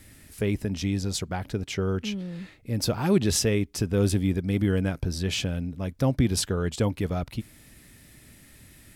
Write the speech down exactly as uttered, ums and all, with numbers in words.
faith in Jesus or back to the church. Mm. And so I would just say to those of you that maybe are in that position, like, don't be discouraged. Don't give up. Keep